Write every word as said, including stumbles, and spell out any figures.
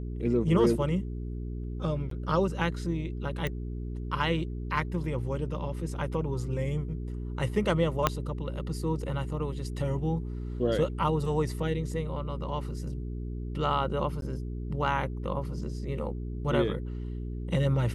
Is it you know what's funny? Um, I was actually like I, I actively avoided The Office. I thought it was lame. I think I may have watched a couple of episodes and I thought it was just terrible. Right. So I was always fighting, saying, "Oh no, The Office is blah. The Office is whack. The Office is you know whatever." Yeah. And then my